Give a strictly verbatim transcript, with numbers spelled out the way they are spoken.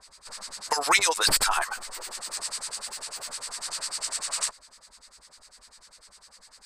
For real this time.